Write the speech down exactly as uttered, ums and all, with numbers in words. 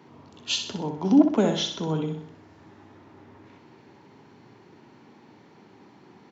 Что, глупая что ли?